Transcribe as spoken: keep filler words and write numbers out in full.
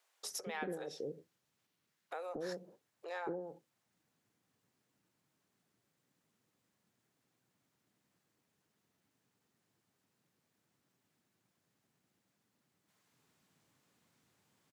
Wusste mehr als ich. Also, ja. ja.